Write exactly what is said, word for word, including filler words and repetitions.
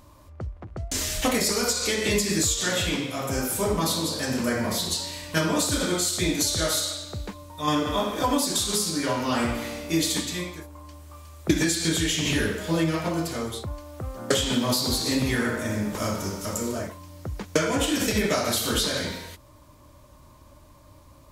Okay, so let's get into the stretching of the foot muscles and the leg muscles. Now, most of what's being discussed on, on almost exclusively online is to take the, this position here, pulling up on the toes, stretching the muscles in here and of the, of the leg. But I want you to think about this for a second.